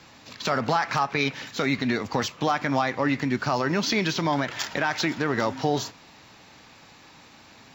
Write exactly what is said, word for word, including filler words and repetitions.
Start a black copy, so you can do, of course, black and white, or you can do color. And you'll see in just a moment, it actually, there we go, pulls